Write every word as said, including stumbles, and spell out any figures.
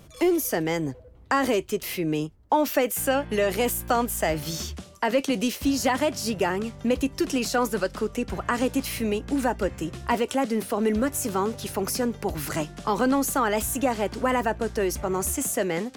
Une semaine. Arrêtez de fumer. On fête ça le restant de sa vie. Avec le défi J'arrête, j'y gagne, mettez toutes les chances de votre côté pour arrêter de fumer ou vapoter avec l'aide d'une formule motivante qui fonctionne pour vrai. En renonçant à la cigarette ou à la vapoteuse pendant six semaines,